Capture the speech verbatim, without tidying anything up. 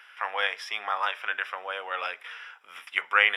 different way, seeing my life in a different way, where like your brain